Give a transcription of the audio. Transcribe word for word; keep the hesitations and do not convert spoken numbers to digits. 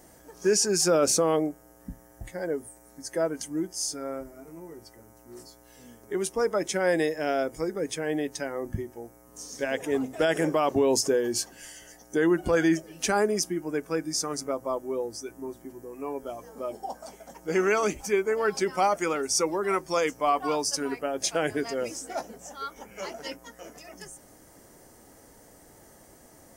This is a song, kind of, it's got its roots, uh, I don't know where it's got its roots. It was played by China, uh, played by Chinatown people back in back in Bob Wills days. They would play these, Chinese people, they played these songs about Bob Wills that most people don't know about, but they really did, they weren't too popular, so we're going to play Bob Wills' tune about Chinatown.